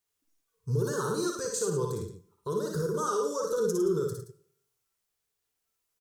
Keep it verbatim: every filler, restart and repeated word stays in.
મને આની અપેક્ષા નહોતી. અમે ઘરમાં આવું વર્તન જોયું નથી.